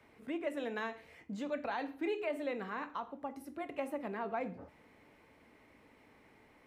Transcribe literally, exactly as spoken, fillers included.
free कैसे लेना है, जियो का ट्रायल फ्री कैसे लेना है, आपको पार्टिसिपेट कैसे करना है गाइस